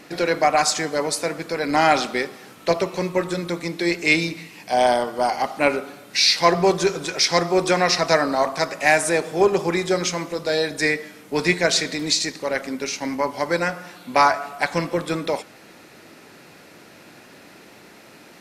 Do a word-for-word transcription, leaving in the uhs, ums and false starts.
ভিতরে বা রাষ্ট্রীয় ব্যবস্থার ভিতরে না আসবে ততক্ষণ পর্যন্ত কিন্তু এই আপনার সর্ব সর্বজনসাধারণ অর্থাৎ অ্যাজ এ হোল হরিজন সম্প্রদায়ের যে অধিকার সেটি নিশ্চিত করা কিন্তু সম্ভব হবে না বা এখন পর্যন্ত